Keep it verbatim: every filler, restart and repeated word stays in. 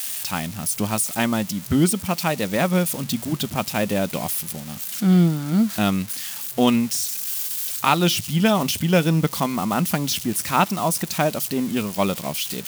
Parteien hast. Du hast einmal die böse Partei der Werwölfe und die gute Partei der Dorfbewohner. Mhm. Ähm, und alle Spieler und Spielerinnen bekommen am Anfang des Spiels Karten ausgeteilt, auf denen ihre Rolle draufsteht.